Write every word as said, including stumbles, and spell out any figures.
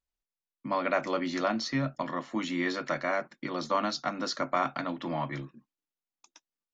Malgrat la vigilància, el refugi és atacat i les dones han d'escapar en automòbil.